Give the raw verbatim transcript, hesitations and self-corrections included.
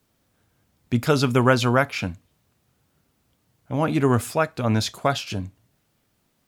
because of the resurrection. I want you to reflect on this question.